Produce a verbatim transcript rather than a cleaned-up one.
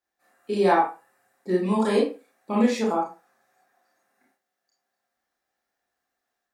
et à de Morez dans le Jura.